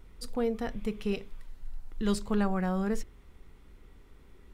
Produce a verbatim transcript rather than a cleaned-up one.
cuenta de que los colaboradores